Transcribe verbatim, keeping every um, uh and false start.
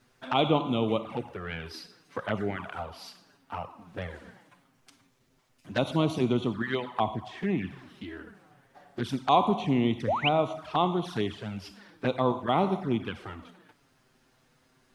I don't know what hope there is for everyone else out there. And that's why I say there's a real opportunity here. There's an opportunity to have conversations that are radically different